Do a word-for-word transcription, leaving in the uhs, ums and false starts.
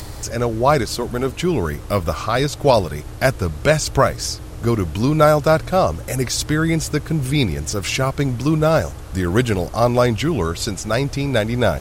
and a wide assortment of jewelry of the highest quality at the best price. Go to Blue Nile dot com and experience the convenience of shopping Blue Nile, the original online jeweler since nineteen ninety-nine.